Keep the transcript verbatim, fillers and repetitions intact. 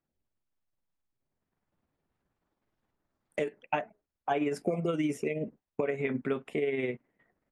Eh, ah, ahí es cuando dicen, por ejemplo, que